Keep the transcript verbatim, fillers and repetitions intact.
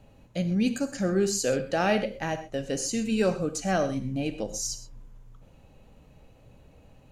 Enrico Caruso died at the Vesuvio Hotel in Naples.